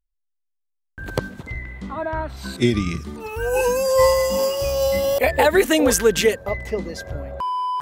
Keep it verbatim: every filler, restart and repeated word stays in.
Idiot. Everything was legit up till this point.